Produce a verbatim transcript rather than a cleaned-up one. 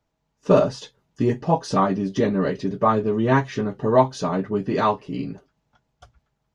First, the epoxide is generated by the reaction of peroxide with the alkene.